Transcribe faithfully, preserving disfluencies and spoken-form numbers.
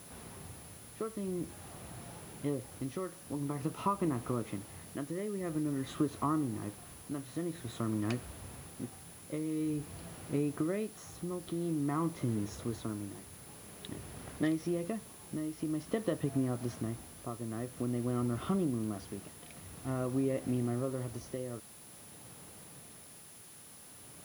Short thing is, in short, welcome back to the Pocket Knife Collection. Now today we have another Swiss Army knife, not just any Swiss Army knife, a a Great Smoky Mountains Swiss Army knife. Now you see, Eka, now you see my stepdad picked me out this knife, pocket knife, when they went on their honeymoon last weekend. Uh, we, me and my brother had to stay out